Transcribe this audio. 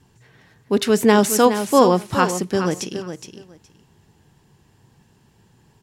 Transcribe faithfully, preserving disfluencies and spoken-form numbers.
which was now so full of possibility.